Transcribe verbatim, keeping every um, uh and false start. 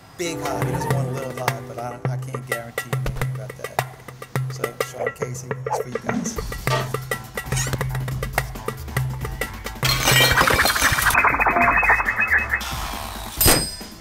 big high. He doesn't want a little high, but I, I can't guarantee anything about that. So, Sean Casey, it's for you guys.